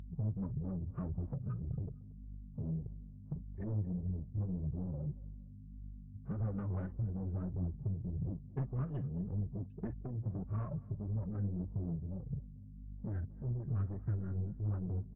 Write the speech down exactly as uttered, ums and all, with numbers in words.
Yeah, so it's like a